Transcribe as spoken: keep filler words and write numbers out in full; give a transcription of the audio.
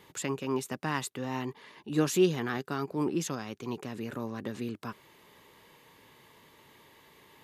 sen kengistä päästyään jo siihen aikaan, kun isoäitini kävi Rouva de Villepin.